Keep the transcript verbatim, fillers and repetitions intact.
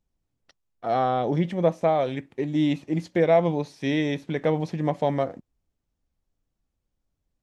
A, o ritmo da sala, ele, ele, ele esperava você, explicava você de uma forma